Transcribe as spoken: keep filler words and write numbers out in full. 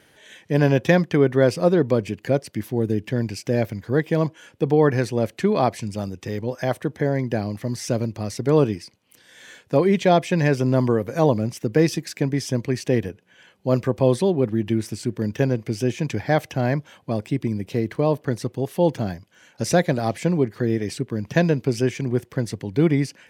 In an attempt to address other budget cuts before they turn to staff and curriculum, the board has left two options on the table after paring down from seven possibilities. Though each option has a number of elements, the basics can be simply stated. One proposal would reduce the superintendent position to half-time while keeping the K twelve principal full-time. A second option would create a superintendent position with principal duties